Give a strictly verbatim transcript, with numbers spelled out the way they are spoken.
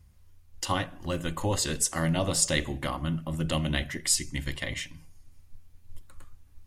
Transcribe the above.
Tight leather corsets are another staple garment of the dominatrix signification.